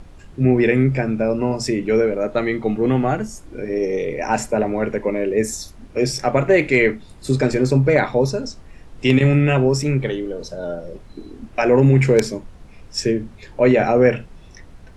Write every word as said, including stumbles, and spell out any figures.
Me hubiera encantado, no, sí, yo de verdad también con Bruno Mars, eh, hasta la muerte con él. Es, es, aparte de que sus canciones son pegajosas, tiene una voz increíble, o sea, valoro mucho eso. Sí. Oye, a ver,